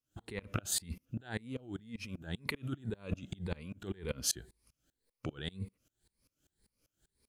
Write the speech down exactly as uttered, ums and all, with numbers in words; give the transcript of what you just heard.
quer para si. Daí a origem da incredulidade e da intolerância. Porém,